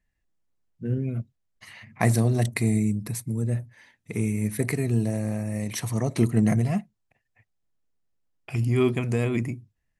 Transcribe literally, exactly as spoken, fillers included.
مم. عايز اقول لك إيه، انت اسمه ايه ده؟ إيه، فاكر ال- الشفرات اللي كنا بنعملها؟ ايوه، جامده قوي دي.